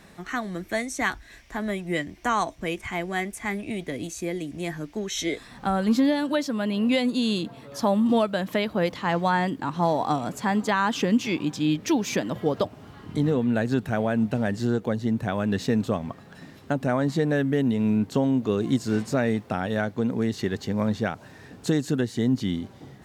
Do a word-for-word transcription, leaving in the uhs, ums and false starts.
和我们分享他们远道回台湾参与的一些理念和故事。呃，林先生，为什么您愿意从墨尔本飞回台湾，然后呃参加选举以及助选的活动？因为我们来自台湾，当然就是关心台湾的现状嘛。那台湾现在面临中国一直在打压跟威胁的情况下，这一次的选举